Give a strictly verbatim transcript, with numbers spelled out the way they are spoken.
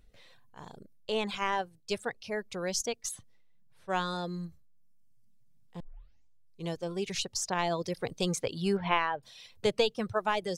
um, and have different characteristics from, uh, you know, the leadership style, different things that you have, that they can provide those